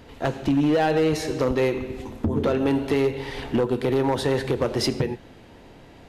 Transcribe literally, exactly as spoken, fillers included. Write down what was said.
actividades donde puntualmente lo que queremos es que participen